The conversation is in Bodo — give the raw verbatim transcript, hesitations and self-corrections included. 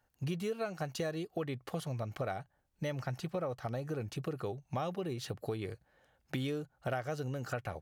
गिदिर रांखान्थियारि अडिट फसंथानफोरा नेम-खान्थिफोराव थानाय गोरोन्थिफोरखौ माबोरै सोबख'यो, बेयो रागा जोंनो ओंखारथाव!